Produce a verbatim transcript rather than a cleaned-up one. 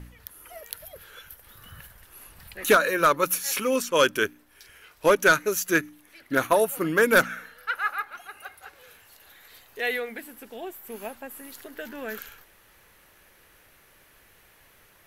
Tja, Ella, was ist los heute? Heute hast du einen Haufen Männer. Ja, Junge, bist du zu groß zu, wa? Passt du nicht drunter durch.